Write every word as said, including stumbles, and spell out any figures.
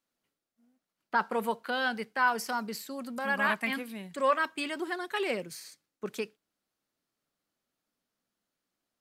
tá provocando e tal, isso é um absurdo, barará, tem que ver. Entrou na pilha do Renan Calheiros. Porque